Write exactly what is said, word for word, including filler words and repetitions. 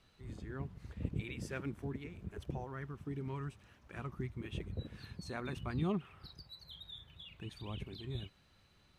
zero eighty-seven forty-eight. That's Paul Riper, Freedom Motors, Battle Creek, Michigan. Se habla español. Thanks for watching my video.